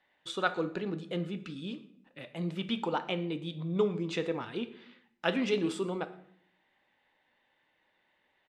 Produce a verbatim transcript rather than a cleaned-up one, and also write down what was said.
Soracol primo di N V P, eh, N V P con la N di non vincete mai, aggiungendo il suo nome a